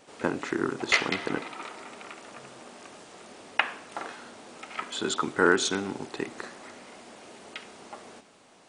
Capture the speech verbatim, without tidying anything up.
penetrator this lengthen it. This is comparison. We'll take